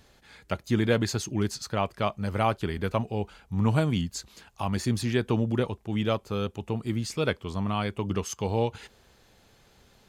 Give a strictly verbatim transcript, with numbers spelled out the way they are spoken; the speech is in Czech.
tak ti lidé by se z ulic zkrátka nevrátili. Jde tam o mnohem víc a myslím si, že tomu bude odpovídat potom i výsledek. To znamená, je to kdo z koho.